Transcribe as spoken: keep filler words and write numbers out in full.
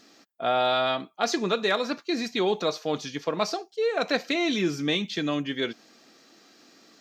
Uh, a segunda delas é porque existem outras fontes de informação que até felizmente não divergem.